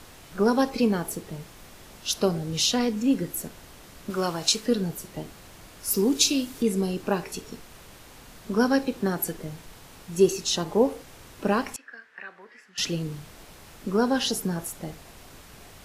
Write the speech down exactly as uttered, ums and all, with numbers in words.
Глава тринадцатая. Что нам мешает двигаться? Глава четырнадцатая. Случаи из моей практики. Глава пятнадцатая. десять шагов. Практика работы с мышлением. Глава шестнадцатая.